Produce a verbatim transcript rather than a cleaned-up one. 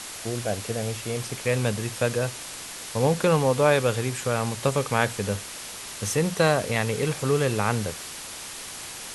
قول بعد كده ماشي يمسك ريال مدريد فجأة. فممكن الموضوع يبقى غريب شوية، أنا متفق معاك في ده. بس انت يعني ايه الحلول اللي عندك؟